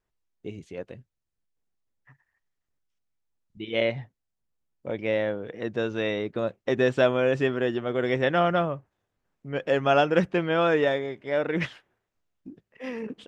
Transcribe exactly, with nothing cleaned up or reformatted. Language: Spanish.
diecisiete. diez. Porque entonces, como- entonces Samuel siempre, yo me acuerdo que decía, no, no, me- el malandro este me odia, que, qué horrible.